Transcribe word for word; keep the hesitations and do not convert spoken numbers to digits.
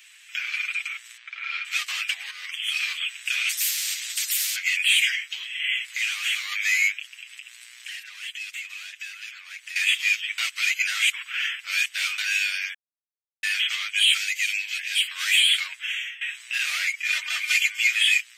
the underworld of, of the industry. You know, so I mean, I know there's still people out there living like that. Still, but you know, so uh, it's a lot of, uh, and so I'm just trying to get them a little inspiration. So, uh, like, I'm, I'm making music.